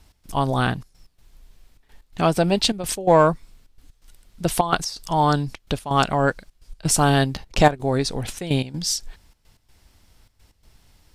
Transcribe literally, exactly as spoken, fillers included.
online. Now, as I mentioned before, the fonts on DaFont are assigned categories or themes.